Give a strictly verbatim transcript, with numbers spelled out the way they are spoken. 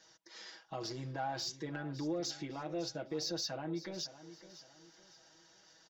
Els llindars tenen dues filades de peces ceràmiques